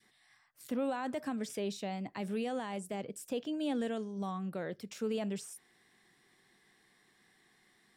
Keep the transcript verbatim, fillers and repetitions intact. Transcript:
Throughout the conversation, I've realized that it's taking me a little longer to truly understand